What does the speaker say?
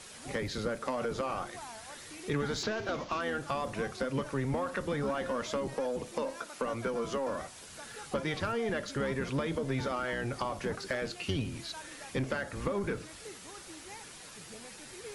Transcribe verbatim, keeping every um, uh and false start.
cases that caught his eye. It was a set of iron objects that looked remarkably like our so-called hook from Villa Zorra. But the Italian excavators labeled these iron objects as keys, in fact votive